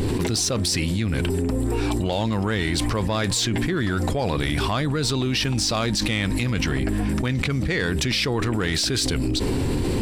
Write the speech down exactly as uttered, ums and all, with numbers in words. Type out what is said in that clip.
the subsea unit. Long arrays provide superior quality, high-resolution side-scan imagery when compared to short-array systems.